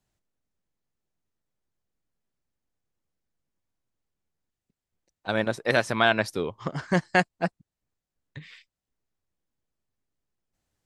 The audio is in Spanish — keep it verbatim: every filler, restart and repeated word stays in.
A menos esa semana no estuvo.